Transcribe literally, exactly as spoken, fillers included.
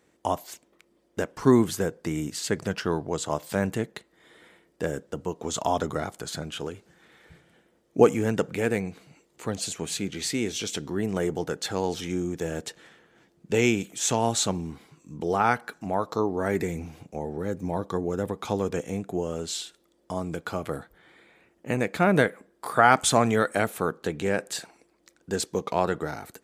that proves that the signature was authentic, that the book was autographed essentially. What you end up getting, for instance, with C G C is just a green label that tells you that they saw some black marker writing or red marker, whatever color the ink was, on the cover. And it kind of craps on your effort to get this book autographed.